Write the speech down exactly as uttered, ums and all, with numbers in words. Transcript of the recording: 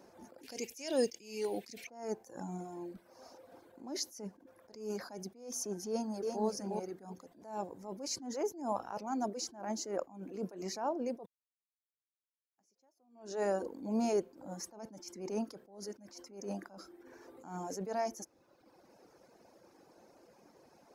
корректирует и укрепляет э, мышцы при ходьбе, сидении, ползании ребенка. Да, в обычной жизни Арлан обычно раньше он либо лежал, либо... А сейчас он уже умеет вставать на четвереньки, ползать на четвереньках, э, забирается